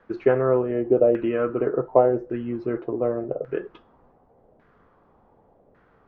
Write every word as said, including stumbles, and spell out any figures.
is generally a good idea, but it requires the user to learn a bit.